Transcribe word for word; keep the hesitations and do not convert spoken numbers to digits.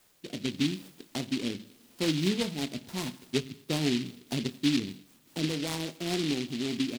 of the beasts of the earth. For you will have a pact with the stones of the field, and the wild animals will be